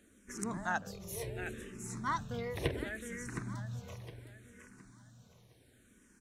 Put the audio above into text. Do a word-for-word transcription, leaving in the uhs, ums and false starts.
It's not that. It's not there. It's not there.